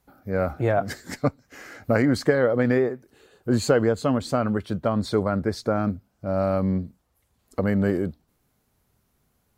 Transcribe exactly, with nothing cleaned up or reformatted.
Yeah. Yeah. No, he was scary. I mean, it, as you say, we had so much talent. Richard Dunn, Sylvain Distin. Um, I mean, the,